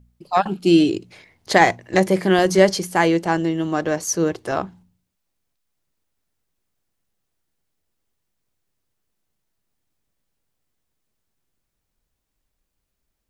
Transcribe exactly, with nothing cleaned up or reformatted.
Conti, cioè, la tecnologia ci sta aiutando in un modo assurdo.